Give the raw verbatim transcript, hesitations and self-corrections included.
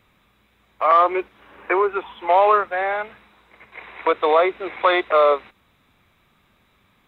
Um, it, it was a smaller van with the license plate of